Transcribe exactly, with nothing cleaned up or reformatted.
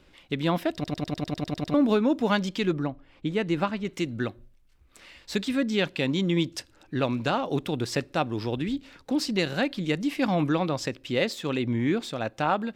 Eh bien en fait, on a de nombreux mots pour indiquer le blanc. Il y a des variétés de blanc. Ce qui veut dire qu'un Inuit lambda, autour de cette table aujourd'hui, considérerait qu'il y a différents blancs dans cette pièce, sur les murs, sur la table,